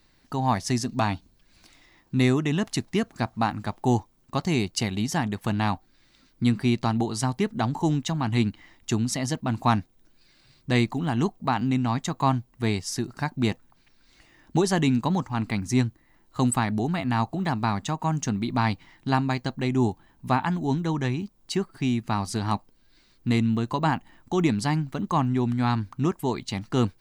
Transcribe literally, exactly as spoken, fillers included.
Câu hỏi xây dựng bài. Nếu đến lớp trực tiếp gặp bạn gặp cô, có thể trẻ lý giải được phần nào. Nhưng khi toàn bộ giao tiếp đóng khung trong màn hình, chúng sẽ rất băn khoăn. Đây cũng là lúc bạn nên nói cho con về sự khác biệt. Mỗi gia đình có một hoàn cảnh riêng. Không phải bố mẹ nào cũng đảm bảo cho con chuẩn bị bài, làm bài tập đầy đủ và ăn uống đâu đấy trước khi vào giờ học. Nên mới có bạn, cô điểm danh vẫn còn nhồm nhoàm nuốt vội chén cơm.